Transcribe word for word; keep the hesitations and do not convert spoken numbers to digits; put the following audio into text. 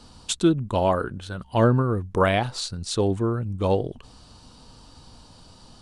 stood guards in armor of brass and silver and gold.